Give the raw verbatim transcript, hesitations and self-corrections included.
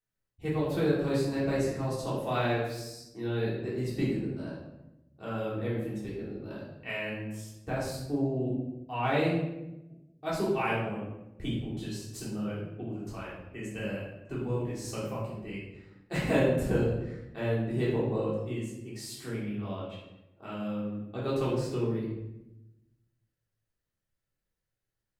Hip Hop Twitter posting their basic cast top fives, you know, th- is bigger than that. Um, everything's bigger than that, and that's all I. That's all I want people just to know all the time is that the world is so fucking big, and uh, and the hip hop world is extremely large. Um, I got told a story.